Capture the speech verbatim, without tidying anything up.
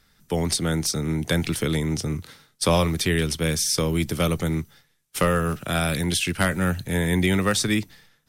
bone cements and dental fillings, and it's all materials based. So we develop in for uh, industry partner in, in the university.